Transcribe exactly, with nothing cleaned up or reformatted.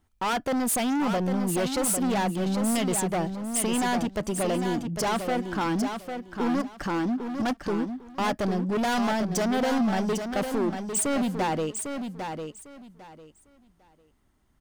ಆತನ ಸೈನ್ಯವನ್ನು ಯಶಸ್ವಿಯಾಗಿ ಮುನ್ನಡೆಸಿದ ಸೇನಾಧಿಪತಿಗಳಲ್ಲಿ ಜಾಫರ್ ಖಾನ್, ಉಲುಗ್ ಖಾನ್ ಮತ್ತು ಆತನ ಗುಲಾಮ ಜನರಲ್ ಮಲಿಕ್ ಕಫೂರ್ ಸೇರಿದ್ದಾರೆ.